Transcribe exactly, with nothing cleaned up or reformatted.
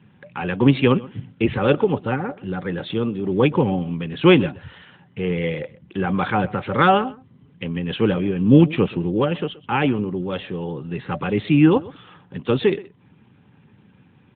a la Comisión es saber cómo está la relación de Uruguay con Venezuela. Eh, la embajada está cerrada, en Venezuela viven muchos uruguayos, hay un uruguayo desaparecido, entonces